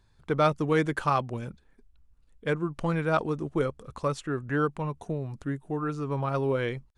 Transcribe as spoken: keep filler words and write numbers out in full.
about the way the cob went. Edward pointed out with the whip a cluster of deer upon a coombe three quarters of a mile away.